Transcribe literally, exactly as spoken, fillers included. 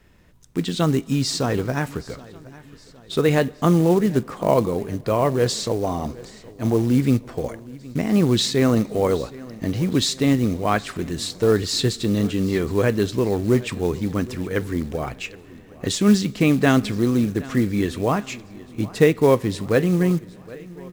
which is on the east side of Africa. So they had unloaded the cargo in Dar es Salaam and were leaving port. Manny was sailing oiler, and he was standing watch with his third assistant engineer, who had this little ritual he went through every watch. As soon as he came down to relieve the previous watch, he'd take off his wedding ring